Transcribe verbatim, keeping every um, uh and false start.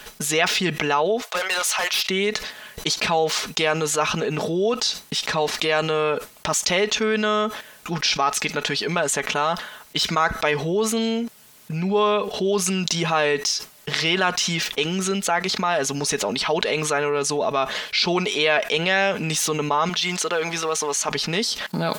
sehr viel Blau, weil mir das halt steht. Ich kaufe gerne Sachen in Rot. Ich kaufe gerne Pastelltöne. Gut, Schwarz geht natürlich immer, ist ja klar. Ich mag bei Hosen nur Hosen, die halt relativ eng sind, sage ich mal. Also muss jetzt auch nicht hauteng sein oder so, aber schon eher enger. Nicht so eine Mom-Jeans oder irgendwie sowas. Sowas habe ich nicht. Ja.